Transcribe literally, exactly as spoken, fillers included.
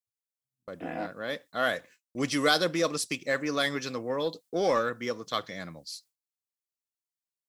by doing uh, that, right? All right. Would you rather be able to speak every language in the world or be able to talk to animals?